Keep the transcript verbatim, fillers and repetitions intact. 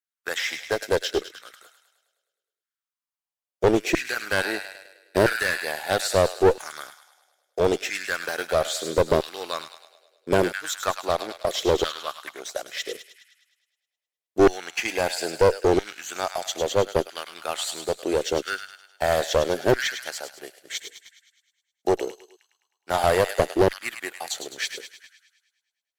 və şiddətlə çırpınırdı. on iki ildən bəri hər dəqiqə, hər saat bu ana, on iki ildən bəri qarşısında bağlı olan mənfuz qapıların açılacağı vaxtı gözləmişdi. Bu on iki il ərzində onun üzünə açılacaq qapıların qarşısında duyacağı həyəcanı həmişə təsəvvür etmişdi. Budur, nəhayət qapılar bir-bir açılmışdı.